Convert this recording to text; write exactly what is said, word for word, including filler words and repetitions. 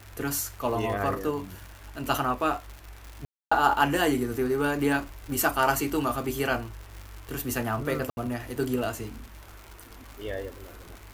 Terus kalau yeah, ngoper yeah. tuh entah kenapa ada aja gitu, tiba-tiba dia bisa ke arah situ nggak kepikiran, terus bisa nyampe hmm. ke temannya. Itu gila sih. Iya iya benar-benar.